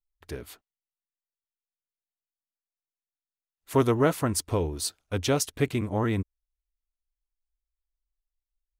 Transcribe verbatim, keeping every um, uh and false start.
For the reference pose, adjust picking orientation.